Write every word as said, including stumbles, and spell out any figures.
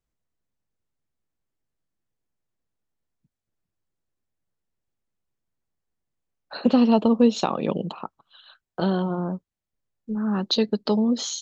大家都会想用它。呃，那这个东西